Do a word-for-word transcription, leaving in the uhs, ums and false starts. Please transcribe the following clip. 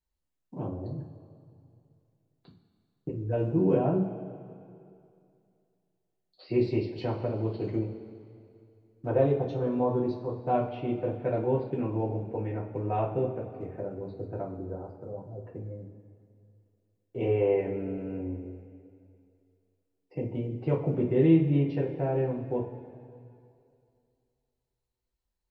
Va bene. Quindi dal due al... Sì, sì, ci facciamo Ferragosto-giugno. Magari facciamo in modo di spostarci per Ferragosto in un luogo un po' meno affollato, perché Ferragosto sarà un disastro altrimenti. E, mm, senti, ti occupi te di, di cercare un po'?